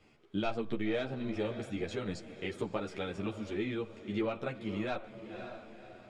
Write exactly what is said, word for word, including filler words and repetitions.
Las autoridades han iniciado investigaciones, esto para esclarecer lo sucedido y llevar tranquilidad